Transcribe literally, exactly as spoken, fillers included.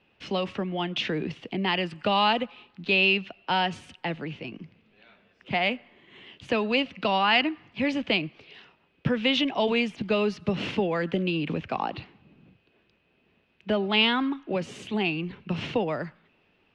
flow from one truth, and that is God gave us everything. Okay? So with God, here's the thing. Provision always goes before the need with God. The lamb was slain before